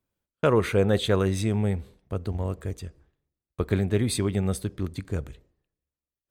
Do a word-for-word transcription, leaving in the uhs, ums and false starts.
«Хорошее начало зимы», — подумала Катя. По календарю сегодня наступил декабрь.